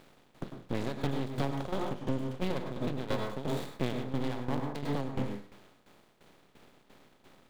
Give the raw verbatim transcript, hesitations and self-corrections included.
Les ateliers centraux sont construits à côté de la fosse et régulièrement étendus.